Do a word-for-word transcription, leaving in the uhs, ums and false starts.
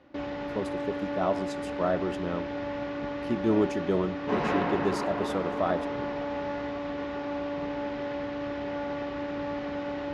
close to fifty thousand subscribers now. Keep doing what you're doing. Make sure you give this episode a five